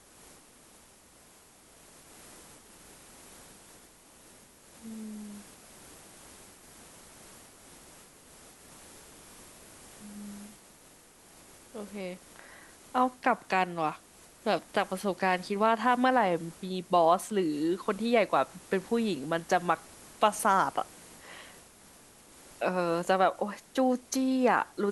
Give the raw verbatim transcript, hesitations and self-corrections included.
อืมอืมโอเคเอากลับกันว่ะแบบจากประสบการณ์คิดว่าถ้าเมื่อไหร่มีบอสหรือคนที่ใหญ่กว่าเป็นผู้หญิงมันจะมักประสาทอ่ะเออจะแบบโอ๊ยจู้จี้อ่ะรู้